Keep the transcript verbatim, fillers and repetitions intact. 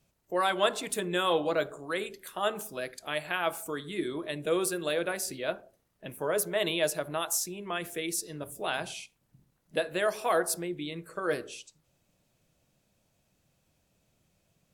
For I want you to know what a great conflict I have for you and those in Laodicea, and for as many as have not seen my face in the flesh, that their hearts may be encouraged,